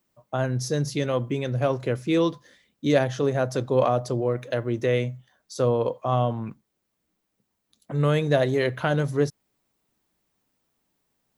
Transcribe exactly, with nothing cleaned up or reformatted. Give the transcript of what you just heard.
And since, you know, being in the healthcare field, you actually had to go out to work every day. So um, knowing that you're kind of risk